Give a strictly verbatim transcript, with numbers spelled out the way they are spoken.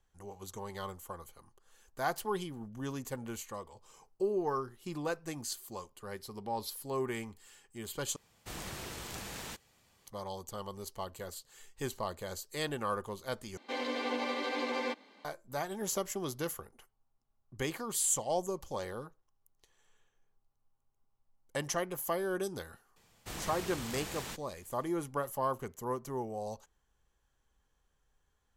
to what was going on in front of him. That's where he really tended to struggle. Or he let things float, right? So the ball's floating, you know, especially about all the time on this podcast, his podcast, and in articles at the... That interception was different. Baker saw the player and tried to fire it in there. Tried to make a play. Thought he was Brett Favre, could throw it through a wall.